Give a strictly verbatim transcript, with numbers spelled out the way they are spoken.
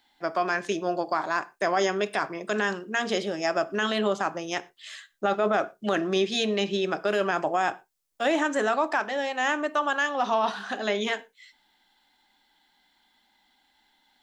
แบบประมาณสี่โมงกว่าๆละแต่ว่ายังไม่กลับเนี้ยก็นั่งนั่งเฉยๆอะแบบนั่งเล่นโทรศัพท์อะไรเงี้ยแล้วก็แบบเหมือนมีพี่ในทีมอะก็เดินมาบอกว่าเอ้ยทำเสร็จแล้วก็กลับได้เลยนะไม่ต้องมานั่งรออะไรเงี้ย